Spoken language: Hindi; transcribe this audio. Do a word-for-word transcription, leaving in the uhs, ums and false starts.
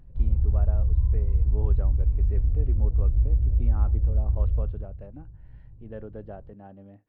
कि दोबारा उस पर वो हो जाऊँ करके शिफ्ट रिमोट वर्क पे, क्योंकि यहाँ भी थोड़ा हौच पौच हो जाता है ना इधर उधर जाते नहाने में।